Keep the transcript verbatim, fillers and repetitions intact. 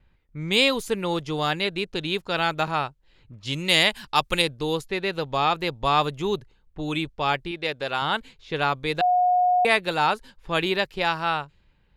में उस नौजोआनै दी तरीफ करा दा हा जि'न्नै अपने दोस्तें दे दबाऽ दे बावजूद पूरी पार्टी दे दुरान शराबा दा इक्कै ग्लास फड़ी रक्खेआ हा।